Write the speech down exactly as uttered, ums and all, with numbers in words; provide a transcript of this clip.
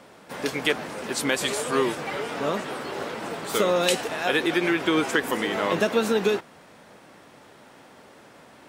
didn't get its message through. No? So, so it, uh, it didn't really do the trick for me, you know. And that wasn't a good...